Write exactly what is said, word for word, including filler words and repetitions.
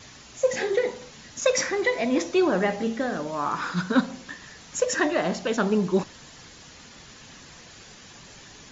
six hundred six hundred and it's still a replica. Wow. six hundred I expect something gold.